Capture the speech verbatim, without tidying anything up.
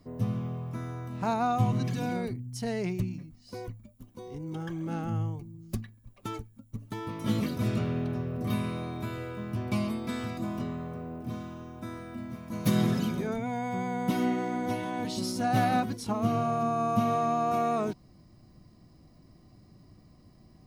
how the dirt tastes in my mouth. You're sabotage.